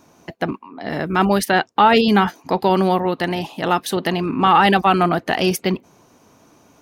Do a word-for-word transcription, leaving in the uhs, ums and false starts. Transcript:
Että mä muistan aina koko nuoruuteni ja lapsuuteni, mä oon aina vannonut, että ei sitten